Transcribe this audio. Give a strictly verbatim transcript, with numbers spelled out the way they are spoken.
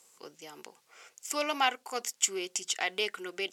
Odhiambo. Thuolo mar koth chwe tich adek nobed